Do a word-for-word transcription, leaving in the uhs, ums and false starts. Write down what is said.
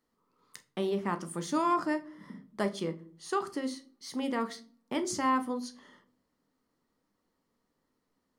En je gaat ervoor zorgen dat je 's ochtends, 's middags en 's avonds